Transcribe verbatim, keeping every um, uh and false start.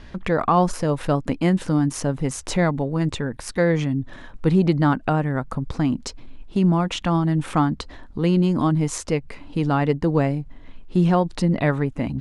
Doctor also felt the influence of his terrible winter excursion, but he did not utter a complaint. He marched on in front, leaning on his stick. He lighted the way. He helped in everything.